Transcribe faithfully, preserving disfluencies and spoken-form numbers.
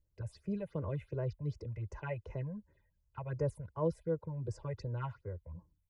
das viele von euch vielleicht nicht im Detail kennen, aber dessen Auswirkungen bis heute nachwirken.